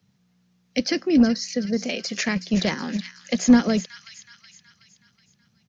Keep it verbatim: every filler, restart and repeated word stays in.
It took me most of the day to track you down. It's not like